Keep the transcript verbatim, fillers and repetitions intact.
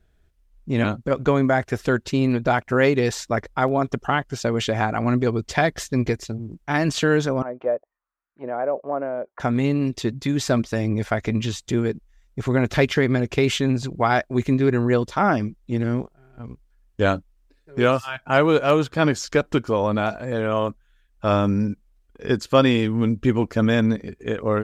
You know, yeah. going back to thirteen with Doctor Atis, like I want the practice I wish I had. I want to be able to text and get some answers. I want to get, you know, I don't want to come in to do something if I can just do it. If we're going to titrate medications, why we can do it in real time, you know? Um, yeah. You know, I, I was, I was kind of skeptical, and I, you know, um, it's funny when people come in it, or